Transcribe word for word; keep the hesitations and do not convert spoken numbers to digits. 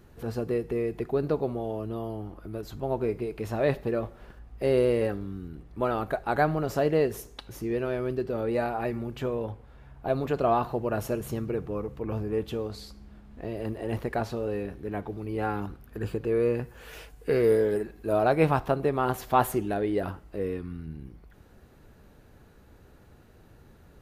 O sea, te, te, te cuento como no, supongo que, que, que sabés, pero eh, bueno, acá, acá en Buenos Aires, si bien obviamente todavía hay mucho, hay mucho trabajo por hacer siempre por, por los derechos, eh, en, en este caso de, de la comunidad L G T B, eh, la verdad que es bastante más fácil la vida. Eh,